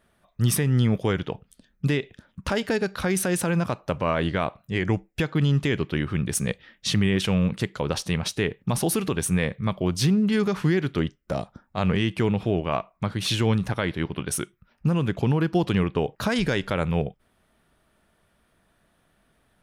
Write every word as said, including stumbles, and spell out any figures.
にせんにんを超えると。で、大会が開催されなかった場合がろっぴゃくにん程度というふうにですね、シミュレーション結果を出していまして、まあそうするとですね、まあこう人流が増えるといったあの影響の方がまあ非常に高いということです。なのでこのレポートによると、海外からの